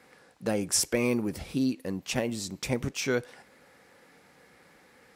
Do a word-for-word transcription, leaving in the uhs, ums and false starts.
They expand with heat and changes in temperature.